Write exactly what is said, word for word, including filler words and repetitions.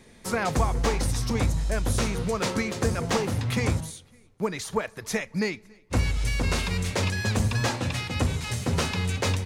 Sound vibrates the streets. M Cs wanna beef, then I play for keeps. When they sweat the technique.